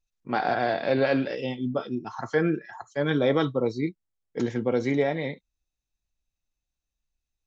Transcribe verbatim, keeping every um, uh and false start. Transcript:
ما ال- ال- يعني الب- ال- حرفيا حرفيا اللعيبه البرازيل اللي في البرازيل يعني